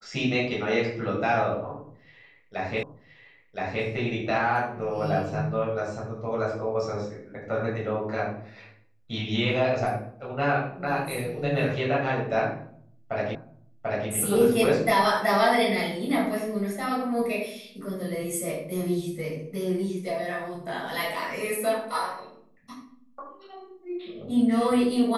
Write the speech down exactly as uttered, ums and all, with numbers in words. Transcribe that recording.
cine que no haya explotado, ¿no? La gente, la gente gritando, Mm, lanzando, lanzando todas las cosas, eh, actualmente loca, y llega, o sea, una, una, eh, una energía tan alta para que minutos sí, que después, daba, daba adrenalina, pues uno estaba como que, y cuando le dice, debiste, debiste haber apuntado a la cabeza. Ay, y no, y- igual.